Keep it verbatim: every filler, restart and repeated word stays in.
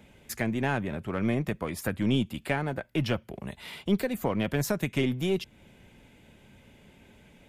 Scandinavia naturalmente, poi Stati Uniti, Canada e Giappone. In California pensate che il dieci